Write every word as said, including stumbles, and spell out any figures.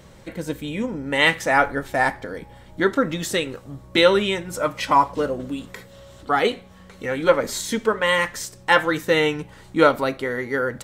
Because if you max out your factory, you're producing billions of chocolate a week, right? You know, you have a super maxed everything. You have like your your